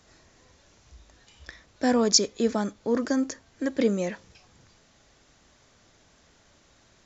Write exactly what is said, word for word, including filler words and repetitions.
пародия иван ургант например